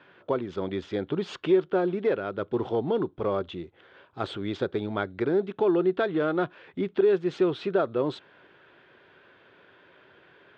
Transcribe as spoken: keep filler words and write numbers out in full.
Coalizão de centro-esquerda liderada por Romano Prodi. A Suíça tem uma grande colônia italiana e três de seus cidadãos